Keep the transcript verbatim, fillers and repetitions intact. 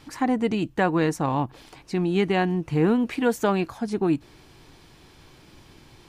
사례들이 있다고 해서 지금 이에 대한 대응 필요성이 커지고 있